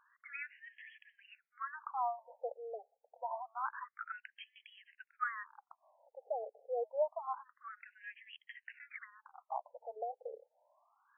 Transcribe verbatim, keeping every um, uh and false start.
Transistors believe one requires a certain length that will not have the opportunity of acquiring. Besides, the idea to have informed voters is contrary to practical methods.